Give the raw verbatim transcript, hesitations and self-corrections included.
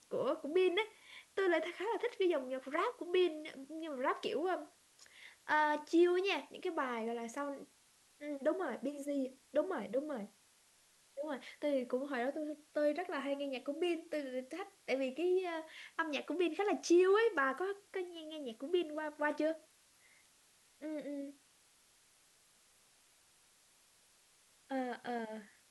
Của của Bin ấy, tôi lại th khá là thích cái dòng nhạc Rap của Bin, nhưng mà Rap kiểu, ơ, ờ, chill á nha, những cái bài, gọi là, sau ừm, đúng rồi, Binz, đúng rồi, đúng rồi. Đúng rồi, tôi thì cũng hồi đó tôi tôi rất là hay nghe nhạc của Bin, tôi tôi thích tại vì cái, ơ, âm nhạc của Bin khá là chill ấy, bà có có nghe nghe nhạc của Bin qua qua chưa? Ừm, ừm. Ờ, ờ.